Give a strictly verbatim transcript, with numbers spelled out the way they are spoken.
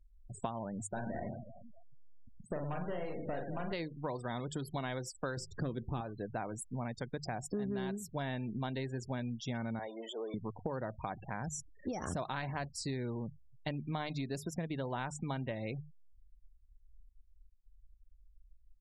the following Sunday. So Monday, but Monday rolls around, which was when I was first COVID positive. That was when I took the test. Mm-hmm. And that's when, Mondays is when Gianna and I usually record our podcast. Yeah. So I had to, and mind you, this was going to be the last Monday